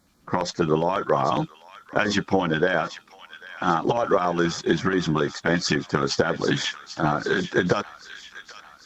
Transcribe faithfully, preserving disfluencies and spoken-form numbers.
across to the light rail. As you pointed out, uh, light rail is, is reasonably expensive to establish. Uh, it, it does